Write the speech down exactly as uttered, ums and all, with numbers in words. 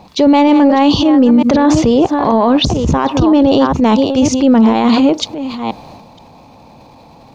जो मैंने मंगाए हैं मिंत्रा से, और साथ ही मैंने एक नेक पीस भी मंगाया है।